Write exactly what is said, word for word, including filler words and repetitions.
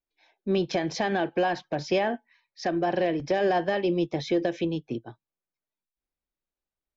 Mitjançant el Pla Especial se'n va realitzar la delimitació definitiva.